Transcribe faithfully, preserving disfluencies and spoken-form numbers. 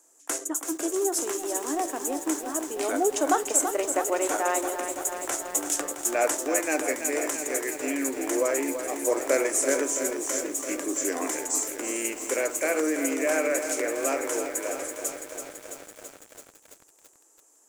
Los contenidos hoy día van a cambiar muy rápido, mucho más que hace treinta, cuarenta años. La buena tendencia que tiene Uruguay a fortalecer sus instituciones y tratar de mirar hacia el largo plazo.